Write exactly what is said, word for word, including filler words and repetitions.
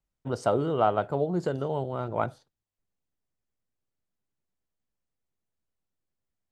lịch sử là là có bốn thí sinh đúng không Ngọc Anh?